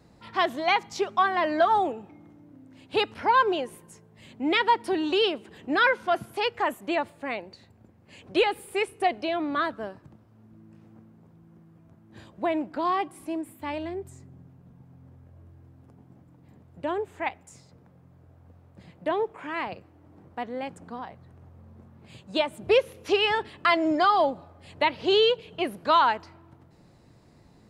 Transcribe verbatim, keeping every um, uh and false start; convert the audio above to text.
has left you all alone. He promised never to leave nor forsake us, dear friend, dear sister, dear mother. When God seems silent, don't fret, don't cry, but let God. Yes, be still and know that He is God.